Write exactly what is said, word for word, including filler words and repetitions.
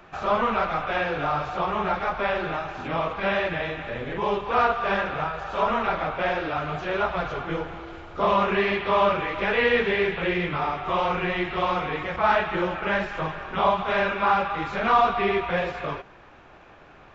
Sono una cappella, sono una cappella, signor tenente, mi butto a terra. Sono una cappella, non ce la faccio più. Corri, corri, che arrivi prima, corri, corri, che fai più presto. Non fermarti, se no ti pesto.